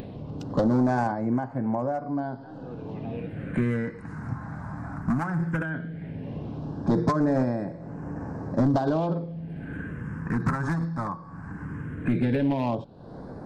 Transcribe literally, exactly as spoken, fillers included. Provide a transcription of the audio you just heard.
con una imagen moderna que muestra, que pone en valor el proyecto que queremos